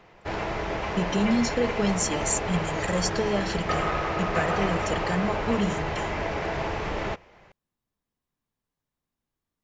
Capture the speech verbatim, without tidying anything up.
Pequeñas frecuencias en el resto de África y parte del Cercano Oriente.